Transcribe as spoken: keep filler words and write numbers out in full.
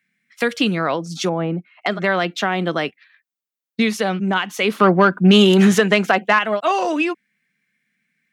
thirteen year olds join and they're like trying to like do some not safe for work memes and things like that. Or, oh, you